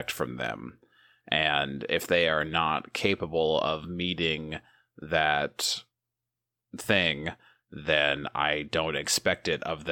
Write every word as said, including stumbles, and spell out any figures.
from them. And if they are not capable of meeting that thing, then I don't expect it of